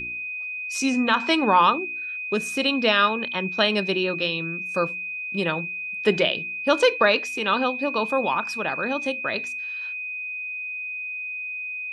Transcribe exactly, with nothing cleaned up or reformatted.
sees nothing wrong with sitting down and playing a video game for, you know, the day. He'll take breaks, you know, he'll, he'll go for walks, whatever. He'll take breaks.